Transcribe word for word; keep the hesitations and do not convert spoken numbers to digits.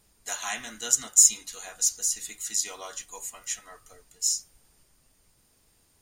The hymen does not seem to have a specific physiological function or purpose.